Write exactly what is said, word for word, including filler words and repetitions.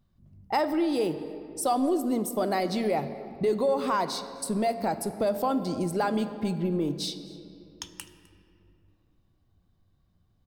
Every year, some Muslims for Nigeria dey go Hajj to Mecca to perform the Islamic pilgrimage.